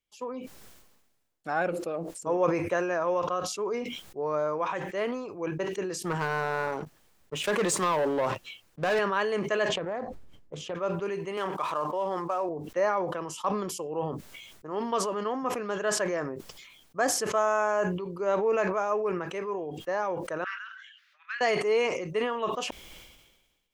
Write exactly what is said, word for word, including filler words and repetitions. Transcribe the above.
دسوقي. عارف طبعا. هو بيتكلم هو طه دسوقي وواحد تاني والبنت اللي اسمها مش فاكر اسمها والله. بقى يا معلم ثلاث شباب، الشباب دول الدنيا مكحرطاهم بقى وبتاع، وكانوا صحاب من صغرهم، من هم من هم في المدرسة جامد. بس فجابوا لك بقى اول ما كبروا وبتاع والكلام ده، بدأت ايه الدنيا ملطشة